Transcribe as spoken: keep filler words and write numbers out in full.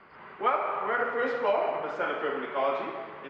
Well, we're on the first floor of the Center for Urban Ecology.